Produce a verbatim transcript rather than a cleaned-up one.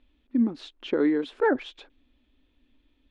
You must show yours first.